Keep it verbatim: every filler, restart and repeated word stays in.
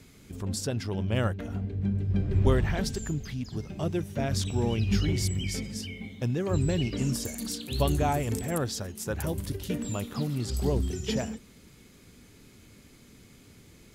from Central America, where it has to compete with other fast-growing tree species. And there are many insects, fungi, and parasites that help to keep Meconia's growth in check.